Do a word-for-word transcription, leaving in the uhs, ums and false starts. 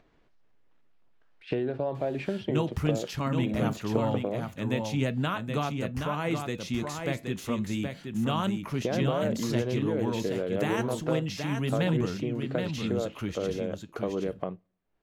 Şeyde falan paylaşıyor musun? No Prince Charming no after all, after and that she had not got the prize that she expected from the non-Christian and secular world. That's when she remembered, remembered she was a Christian. Cover yapan